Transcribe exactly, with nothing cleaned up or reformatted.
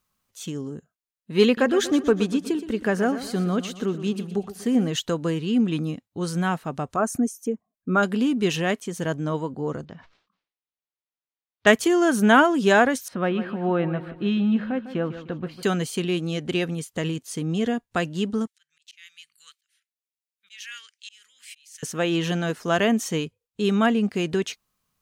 Тилую. Великодушный победитель приказал всю ночь трубить в букцины, чтобы римляне, узнав об опасности, могли бежать из родного города. Тотила знал ярость своих воинов и не хотел, чтобы все население древней столицы мира погибло под мечами готов. Бежал и Руфий со своей женой Флоренцией и маленькой дочкой